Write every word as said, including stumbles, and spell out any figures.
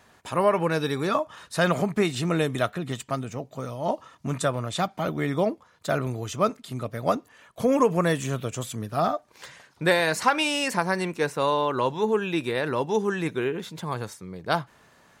바로바로 보내드리고요. 사연은 홈페이지 힘을 내는 미라클 게시판도 좋고요. 문자번호 샵 팔구일공, 짧은 거 오십 원, 긴 거 백 원, 콩으로 보내주셔도 좋습니다. 네, 삼이사사님께서 러브홀릭의 러브홀릭을 신청하셨습니다.